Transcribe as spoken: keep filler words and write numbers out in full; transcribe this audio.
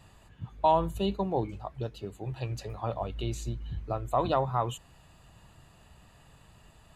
按非公務員合約條款聘請海外機師，能否有效